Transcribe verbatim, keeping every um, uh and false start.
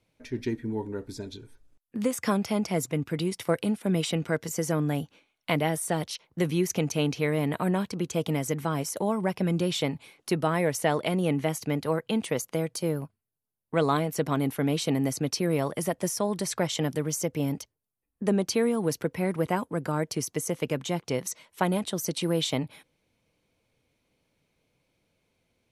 To J P Morgan representative. This content has been produced for information purposes only, and as such, the views contained herein are not to be taken as advice or recommendation to buy or sell any investment or interest thereto. Reliance upon information in this material is at the sole discretion of the recipient. The material was prepared without regard to specific objectives, financial situation,